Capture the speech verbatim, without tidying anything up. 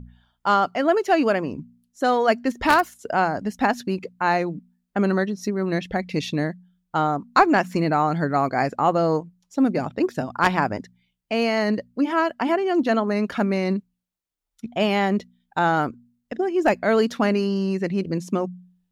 Uh, and let me tell you what I mean. So like this past uh, this past week, I am an emergency room nurse practitioner. Um, I've not seen it all and heard it all, guys, although some of y'all think so. I haven't. And we had I had a young gentleman come in, and um, I feel like he's like early twenties, and he'd been smoking